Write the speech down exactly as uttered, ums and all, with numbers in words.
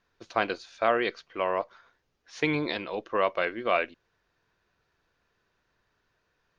to find a Safari Explorer singing an opera by Vivaldi.